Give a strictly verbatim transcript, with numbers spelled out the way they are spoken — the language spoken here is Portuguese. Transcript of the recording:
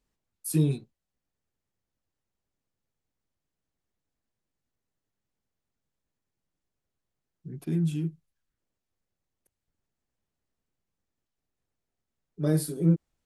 Sim. Entendi. Mas